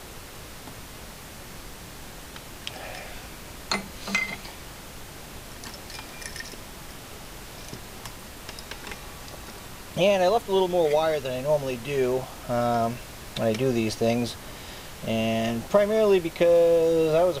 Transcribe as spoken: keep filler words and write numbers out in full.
And I left a little more wire than I normally do um, when I do these things, and primarily because I was